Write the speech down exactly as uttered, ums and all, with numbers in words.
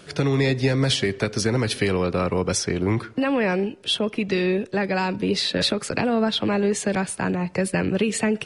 Tanulni egy ilyen mesét, tehát azért nem egy fél oldalról beszélünk. Nem olyan sok idő, legalábbis sokszor elolvasom először, aztán elkezdem részenként